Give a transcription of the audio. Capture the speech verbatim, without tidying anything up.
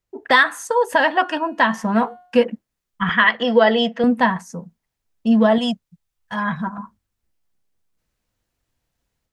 Un tazo, ¿sabes lo que es un tazo, no? Que, ajá, igualito un tazo, igualito. Ajá.